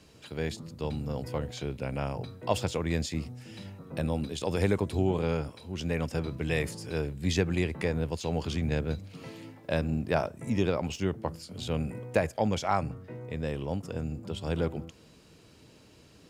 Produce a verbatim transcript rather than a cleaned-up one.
geweest. Dan uh, ontvang ik ze daarna op afscheidsaudiëntie. En dan is het altijd heel leuk om te horen hoe ze Nederland hebben beleefd. Uh, wie ze hebben leren kennen, wat ze allemaal gezien hebben. En ja, iedere ambassadeur pakt zo'n tijd anders aan in Nederland. En dat is wel heel leuk om